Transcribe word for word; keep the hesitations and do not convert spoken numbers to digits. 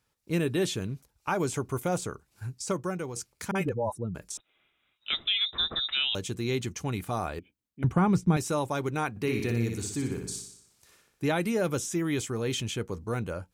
In addition, I was her professor, so Brenda was kind of off limits. At the age of twenty-five, and promised myself I would not date any of the students. The idea of a serious relationship with Brenda